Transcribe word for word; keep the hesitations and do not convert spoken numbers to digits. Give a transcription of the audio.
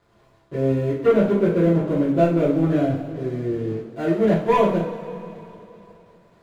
Eh, que nosotros estaremos comentando algunas, eh, algunas cosas.